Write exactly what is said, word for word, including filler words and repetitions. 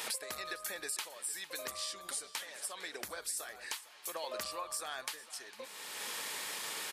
Their independence cards, even their shoes and pants. I made a website with all the drugs I invented.